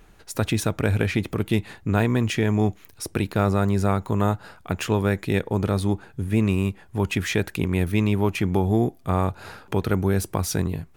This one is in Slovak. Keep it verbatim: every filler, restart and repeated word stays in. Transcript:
Stačí sa prehrešiť proti najmenšiemu z prikázaní zákona a človek je odrazu vinný voči všetkým, je vinný voči Bohu a potrebuje spasenie.